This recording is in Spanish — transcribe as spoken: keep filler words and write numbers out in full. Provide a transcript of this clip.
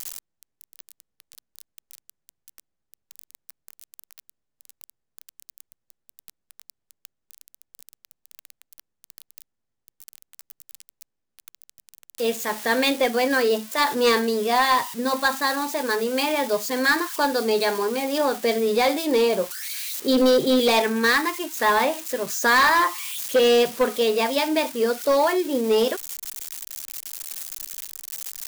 Exactamente, bueno, y esta, mi amiga, no pasaron semana y media, dos semanas, cuando me llamó y me dijo, perdí ya el dinero. Y, mi, y la hermana que estaba destrozada, que porque ella había invertido todo el dinero.